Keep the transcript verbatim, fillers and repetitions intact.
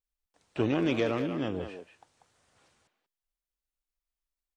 دنیا نگرانی نداشت.